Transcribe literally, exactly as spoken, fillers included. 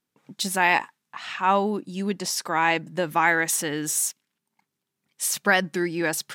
Josiah, how you would describe the virus's spread through U S